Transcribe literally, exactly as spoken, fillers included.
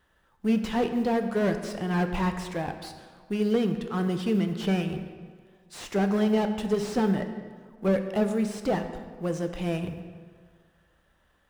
We tightened our girths and our pack straps. We linked on the human chain, struggling up to the summit where every step was a pain.